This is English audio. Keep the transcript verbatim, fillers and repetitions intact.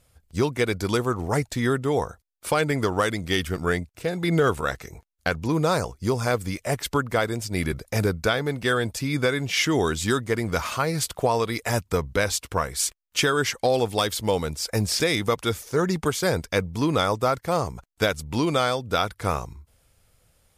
you'll get it delivered right to your door. Finding the right engagement ring can be nerve-wracking. At Blue Nile, you'll have the expert guidance needed and a diamond guarantee that ensures you're getting the highest quality at the best price. Cherish all of life's moments and save up to thirty percent at Blue Nile dot com. That's Blue Nile dot com.